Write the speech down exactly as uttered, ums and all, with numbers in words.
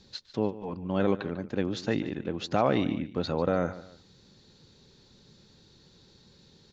esto no era lo que realmente le gusta y le gustaba y pues ahora